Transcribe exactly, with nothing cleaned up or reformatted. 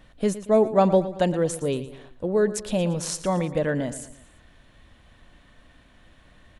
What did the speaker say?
His throat rumbled thunderously. The words came with stormy bitterness.